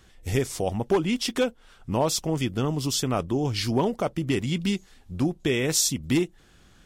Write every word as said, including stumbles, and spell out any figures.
reforma política, nós convidamos o senador João Capiberibe, do P S B.